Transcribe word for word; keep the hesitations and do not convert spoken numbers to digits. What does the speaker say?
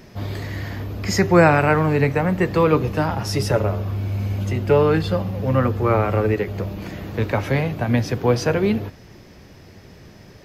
que se puede agarrar uno directamente todo lo que está así cerrado. ¿Sí? Todo eso uno lo puede agarrar directo. El café también se puede servir.